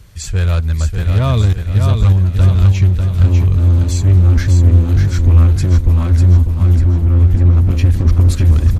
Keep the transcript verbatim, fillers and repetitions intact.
sve radne materijale, zapravo na taj način svim našim školarcima, polazima, polazima, na početku školske godine.